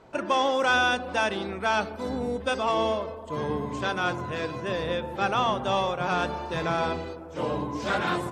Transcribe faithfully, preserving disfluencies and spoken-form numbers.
بارد در این ره کو به باد، جوشن از حرز فنا دارد دلم، جوشن از